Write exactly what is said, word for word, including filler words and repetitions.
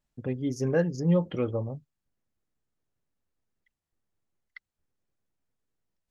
Peki izinler izin yoktur o zaman.